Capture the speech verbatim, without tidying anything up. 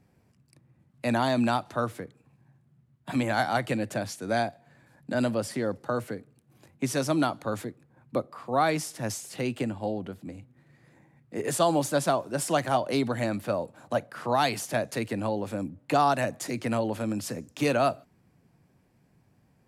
And I am not perfect. I mean, I, I can attest to that. None of us here are perfect. He says, I'm not perfect, but Christ has taken hold of me. It's almost, that's how, that's like how Abraham felt. Like Christ had taken hold of him. God had taken hold of him and said, get up.